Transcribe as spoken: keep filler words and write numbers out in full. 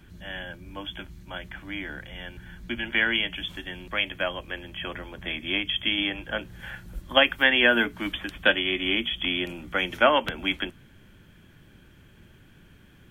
uh, most of my career, and we've been very interested in brain development in children with A D H D, and, and like many other groups that study A D H D and brain development, we've been